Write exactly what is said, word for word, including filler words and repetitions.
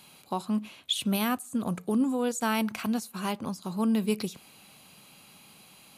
gesprochen, Schmerzen und Unwohlsein kann das Verhalten unserer Hunde wirklich